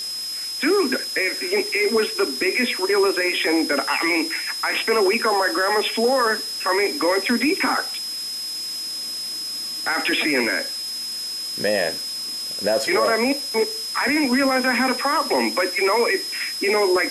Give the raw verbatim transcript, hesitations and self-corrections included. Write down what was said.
Dude, it, it was the biggest realization that, I mean, I spent a week on my grandma's floor coming, going through detox after seeing that. Man, that's You know rough. what I mean? I didn't realize I had a problem, but, you know, it, you know, like,